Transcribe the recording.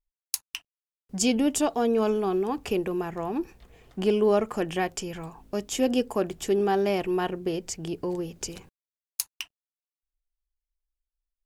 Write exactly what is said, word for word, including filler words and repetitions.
Ji duto onyuol nono kendo marom, gi luor kod ratiro, ochwegi kod chuny maler mar bet gi owete.